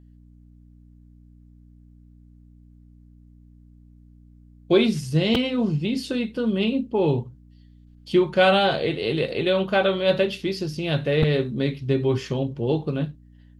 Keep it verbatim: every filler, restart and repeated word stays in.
Pois é, eu vi isso aí também, pô. Que o cara, ele, ele, ele é um cara meio até difícil, assim, até meio que debochou um pouco, né?